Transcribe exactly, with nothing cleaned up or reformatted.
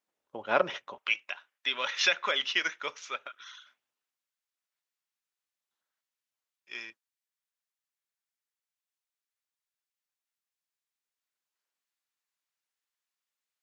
Como que agarran escopeta. Tipo, ya es cualquier cosa. Eh,